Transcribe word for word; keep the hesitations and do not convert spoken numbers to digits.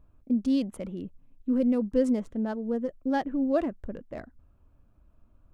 "Indeed," said he, "you had no business to meddle with it, let who would have put it there."